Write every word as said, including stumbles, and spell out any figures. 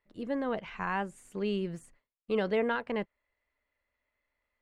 Even though it has sleeves, you know, they're not going to